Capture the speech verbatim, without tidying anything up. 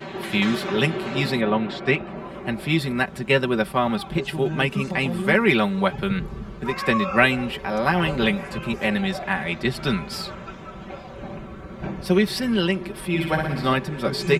Fuse link using a long stick and fusing that together with a farmer's pitchfork, making a very long weapon with extended range, allowing Link to keep enemies at a distance. So we've seen Link fuse weapons and items like sticks